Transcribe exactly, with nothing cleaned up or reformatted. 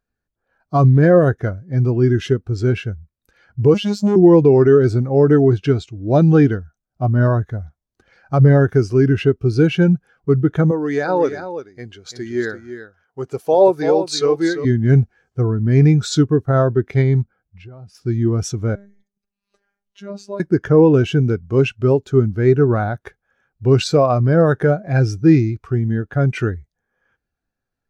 America in the leadership position. Bush's New World Order is an order with just one leader, America. America's leadership position would become a reality, reality in just in a year. Just a year. With the fall With the of the fall old of the Soviet old Union, the remaining superpower became just the U S of A. Just like the coalition that Bush built to invade Iraq, Bush saw America as the premier country.